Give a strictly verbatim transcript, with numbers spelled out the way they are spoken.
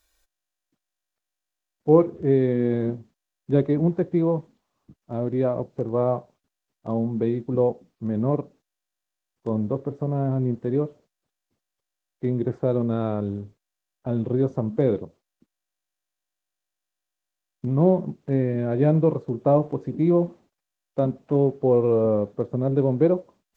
por, eh, ya que un testigo habría observado a un vehículo menor con dos personas al interior que ingresaron al, al río San Pedro. No eh, hallando resultados positivos tanto por uh, personal de bomberos